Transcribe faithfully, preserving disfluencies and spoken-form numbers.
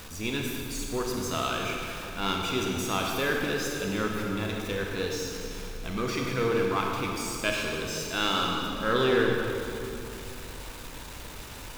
Zenith Sports Massage. Um, she is a massage therapist, a neurokinetic therapist, a motion code and rock kink specialist. Um, earlier,